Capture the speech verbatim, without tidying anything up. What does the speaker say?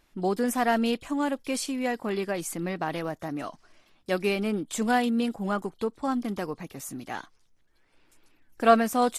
모든 사람이 평화롭게 시위할 권리가 있음을 말해왔다며 여기에는 중화인민공화국도 포함된다고 밝혔습니다. 그러면서